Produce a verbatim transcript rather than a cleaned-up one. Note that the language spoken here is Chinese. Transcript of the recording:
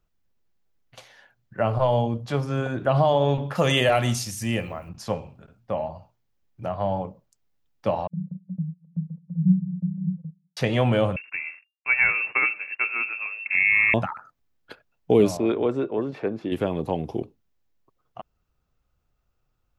然后就是，然后课业压力其实也蛮重的，对啊，然后对啊，钱又没有很我也是，对啊，我也是，我是前期非常的痛苦。